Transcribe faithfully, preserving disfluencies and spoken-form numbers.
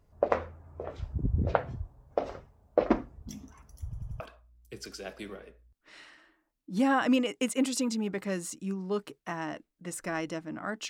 It's exactly right. Yeah, I mean, it, it's interesting to me because you look at this guy, Devon Archer,